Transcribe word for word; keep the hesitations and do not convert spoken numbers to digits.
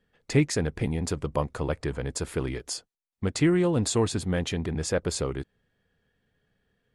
Takes and opinions of the Bunk Collective and its affiliates. Material and sources mentioned in this episode is